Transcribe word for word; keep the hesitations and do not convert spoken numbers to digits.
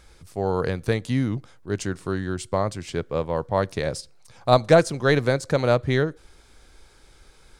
for, and thank you, Richard, for your sponsorship of our podcast. Um, got some great events coming up here.